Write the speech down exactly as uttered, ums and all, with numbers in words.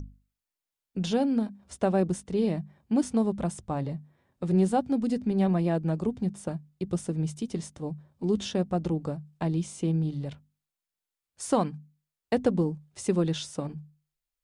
«Дженна, вставай быстрее, мы снова проспали. Внезапно будет меня моя одногруппница и по совместительству лучшая подруга Алисия Миллер». Сон. Это был всего лишь сон.